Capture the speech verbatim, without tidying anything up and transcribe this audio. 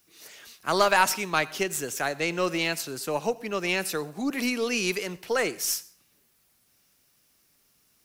I love asking my kids this. I, they know the answer to this, so I hope you know the answer. Who did he leave in place?